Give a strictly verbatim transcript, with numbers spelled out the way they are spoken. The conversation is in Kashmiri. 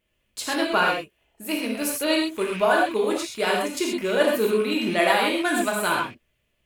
چھنہٕ پے ز ہندوستٲنۍ فٹ بال کوچ کیازِ چھ غیر ضروری لڑاین منٛز وسان۔